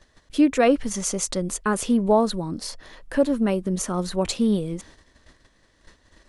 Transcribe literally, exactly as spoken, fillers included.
Hugh Draper's assistants, as he was once, could have made themselves what he is.